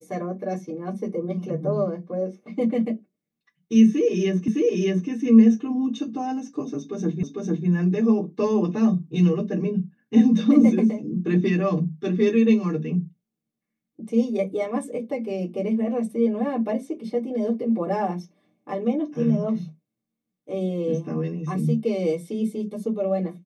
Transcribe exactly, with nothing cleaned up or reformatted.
Ser otra, si no se te mezcla todo Ujú. después. Y sí, y es que sí, y es que si mezclo mucho todas las cosas, pues al fin, pues al final dejo todo botado y no lo termino. Entonces, prefiero, prefiero ir en orden. Sí, y, y además esta que querés ver, la serie nueva, me parece que ya tiene dos temporadas, al menos tiene Ah, ok. dos. Eh, Está buenísimo. Así que sí, sí, está súper buena.